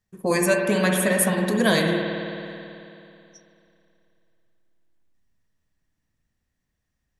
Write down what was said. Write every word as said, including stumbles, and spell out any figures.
Coisa tem uma diferença muito grande.